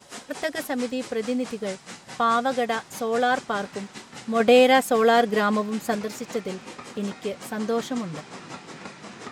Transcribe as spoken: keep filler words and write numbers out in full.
പ്രവർത്തക സമിതി പ്രതിനിധികൾ പാവഗഡ സോളാർ പാർക്കും മൊഢേര സോളാർ ഗ്രാമവും സന്ദർശിച്ചതിൽ എനിക്ക് സന്തോഷമുണ്ട്.